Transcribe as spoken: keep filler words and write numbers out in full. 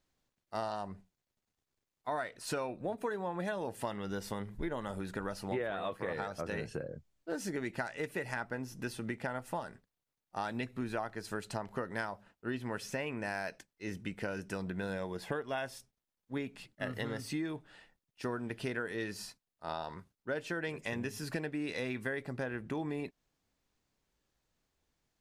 Um, all right, so one forty-one, we had a little fun with this one. We don't know who's going to wrestle one forty-one yeah, okay. for Ohio State. Say. This is going to be kind of, if it happens, this would be kind of fun. Uh, Nick Bouzakis versus Tom Crook. Now, the reason we're saying that is because Dylan D'Amelio was hurt last week at mm-hmm. M S U. Jordan Decatur is um, redshirting, and this is going to be a very competitive dual meet.